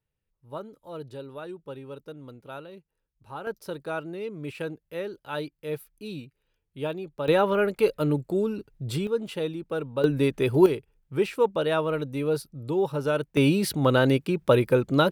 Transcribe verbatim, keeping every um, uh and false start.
one और जलवायु परिवर्तन मंत्रालय, भारत सरकार ने मिशन एलआईएफ़ई यानी पर्यावरण के अनुकूल जीवन शैली पर बल देते हुए विश्व पर्यावरण दिवस दो हजार तेईस मनाने की परिकल्पना